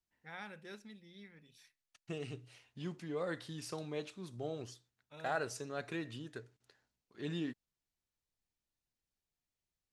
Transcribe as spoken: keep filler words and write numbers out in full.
Cara, Deus me livre. E o pior é que são médicos bons. Ah, Cara, você não acredita. Ele